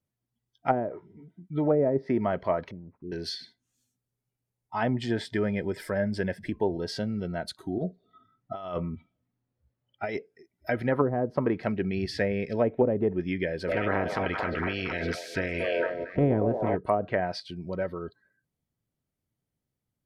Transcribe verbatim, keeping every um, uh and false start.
I, the way I see my podcast is I'm just doing it with friends, and if people listen, then that's cool. Um, I, I've never had somebody come to me saying, like what I did with you guys, I've never had somebody come to me and say, hey, I listen to your podcast and whatever.